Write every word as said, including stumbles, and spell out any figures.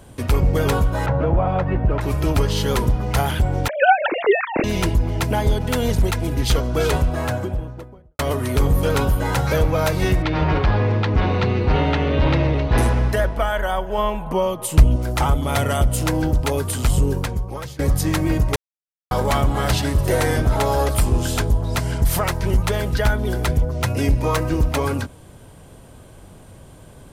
Now your doings make me the shock bell. Sorry, oh, and why you the para one bottle, Amara two bottles. So one shitty, I want my shit ten bottles. Franklin Benjamin in Bondu Bondu.